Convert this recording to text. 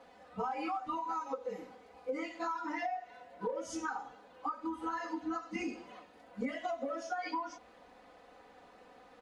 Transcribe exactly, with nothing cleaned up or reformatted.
भाइयों दो काम होते हैं, एक काम है घोषणा और दूसरा है उपलब्धि। ये तो घोषणा ही घोषणा